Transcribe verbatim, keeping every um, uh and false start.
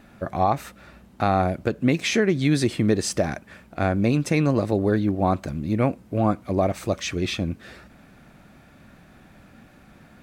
off, uh, but make sure to use a humidistat. Uh, maintain the level where you want them. You don't want a lot of fluctuation.